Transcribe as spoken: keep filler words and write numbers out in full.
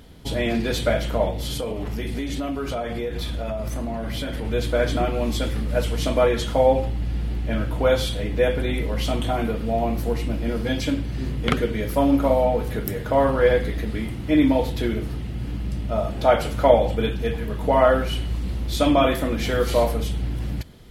and dispatch calls. So the, these numbers I get uh, from our central dispatch, nine one one central. That's where somebody is called and request a deputy or some kind of law enforcement intervention. It could be a phone call, it could be a car wreck, it could be any multitude of uh, types of calls, but it, it requires somebody from the sheriff's office